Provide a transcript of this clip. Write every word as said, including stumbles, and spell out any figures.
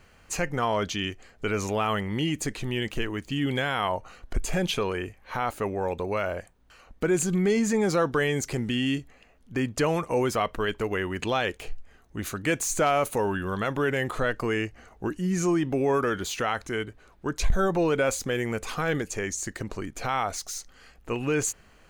Technology that is allowing me to communicate with you now, potentially half a world away. But as amazing as our brains can be, they don't always operate the way we'd like. We forget stuff or we remember it incorrectly, we're easily bored or distracted, we're terrible at estimating the time it takes to complete tasks. The list